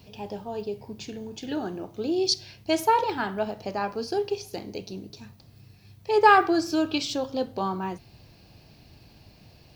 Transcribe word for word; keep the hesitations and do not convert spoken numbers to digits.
کده‌های کوچولو موچولو و نقلیش پسری همراه پدر بزرگش زندگی میکرد. پدر بزرگ شغل بامزه